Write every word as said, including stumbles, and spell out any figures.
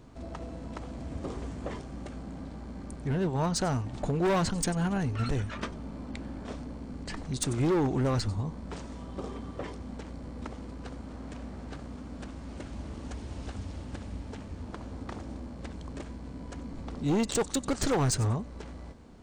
이런데 뭐 항상 공구와 상자는 하나 있는데, 자, 이쪽 위로 올라가서 이쪽 끝으로 가서